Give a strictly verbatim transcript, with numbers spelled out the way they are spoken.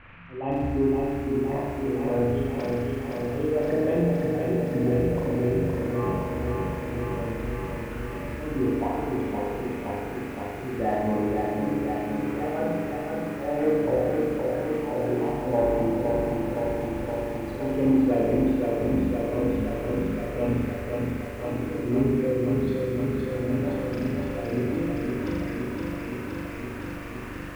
like to like to like to I recommend that one that one that one that one that one things like things like things like things like things like things like things like